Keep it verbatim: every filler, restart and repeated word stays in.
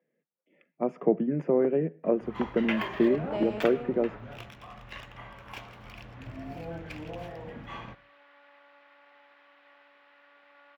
Ascorbinsäure, also Vitamin C, wird häufig als